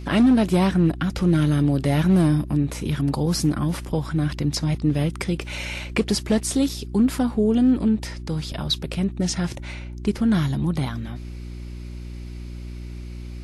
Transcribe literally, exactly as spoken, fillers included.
hundert Jahren atonaler Moderne und ihrem großen Aufbruch nach dem Zweiten Weltkrieg gibt es plötzlich unverhohlen und durchaus bekenntnishaft die tonale Moderne.